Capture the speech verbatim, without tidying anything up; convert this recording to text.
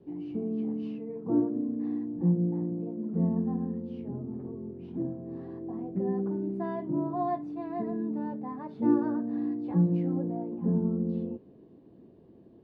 随着时光慢慢变得抽象，百个困在摩天的大厦长出了妖气。